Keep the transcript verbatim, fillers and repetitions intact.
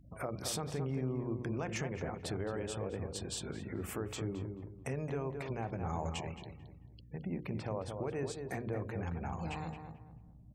Um, something you've been lecturing about to various audiences. Uh, you refer to endocannabinology. Maybe you can tell us, what is endocannabinology? Yeah.